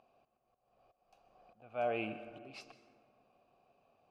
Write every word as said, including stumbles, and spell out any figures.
the very least